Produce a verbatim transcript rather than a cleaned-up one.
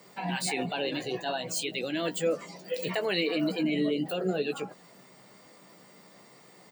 hace un par de meses estaba en siete coma ocho. Estamos en, en el entorno del ocho por ciento.